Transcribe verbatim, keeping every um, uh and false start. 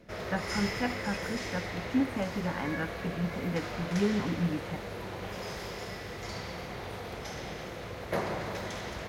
Das Konzept vertritt das für vielfältige Einsatzgebiete in der zivilen und Militär